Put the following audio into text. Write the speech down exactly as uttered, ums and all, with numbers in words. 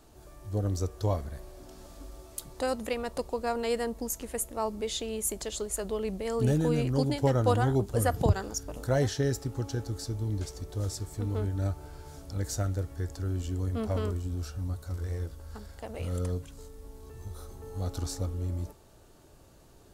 Говорам за тоа време. Тоа од времето кога на еден пулски фестивал беше и сеќаш ли се Доли Бел и кои многу порано, за порано според. Крај шеести, почеток седумдесети, тоа се филмови на Александар Петрович, Живоин Павлович, Душан Макавеев, Ватрослав Мимиć.